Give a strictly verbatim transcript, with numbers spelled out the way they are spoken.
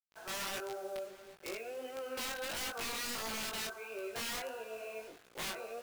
إن الأبرار في نعيم وإن